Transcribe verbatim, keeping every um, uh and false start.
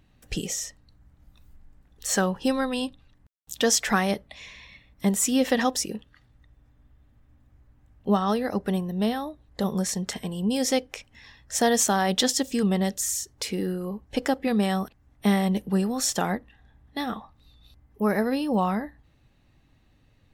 Peace. So humor me, just try it, and see if it helps you. While you're opening the mail, don't listen to any music. Set aside just a few minutes to pick up your mail, and we will start now. Wherever you are,